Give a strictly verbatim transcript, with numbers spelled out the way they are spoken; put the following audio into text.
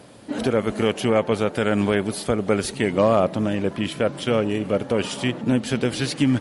która wykroczyła poza teren województwa lubelskiego, a to najlepiej świadczy o jej wartości. No i przede wszystkim